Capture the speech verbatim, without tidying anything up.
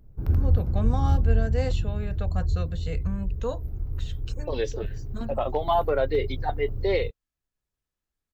なるほど。ごま油で醤油と鰹節。うんと、そうです、そうです。なるほど。だからごま油で炒めて、